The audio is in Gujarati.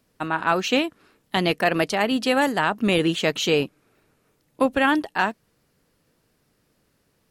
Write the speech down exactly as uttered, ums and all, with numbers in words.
આવશે અને કર્મચારી જેવા લાભ મેળવી શકશે. ઉપરાંત આ